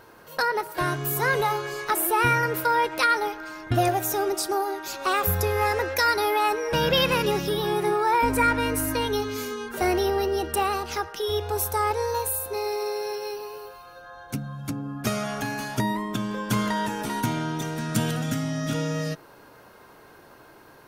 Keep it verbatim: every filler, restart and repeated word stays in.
On a fox, oh no, I'll sell him for a dollar. They're worth so much more after I'm a goner. And maybe then you'll hear the words I've been singing. Funny when you're dead, how people start listening.